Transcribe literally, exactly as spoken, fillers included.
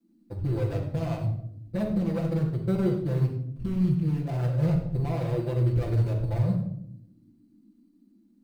appeal at that time. That's going to wrap it up for Thursday, T G I F tomorrow. What are we talking about tomorrow?